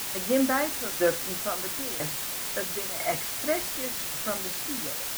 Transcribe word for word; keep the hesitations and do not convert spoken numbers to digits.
Gjin byprodukten fan de pears, it binne ekspresjes fan de stiel.